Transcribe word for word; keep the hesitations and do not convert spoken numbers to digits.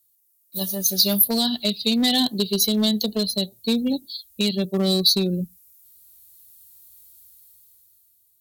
La sensación fugaz, efímera, difícilmente perceptible y reproducible.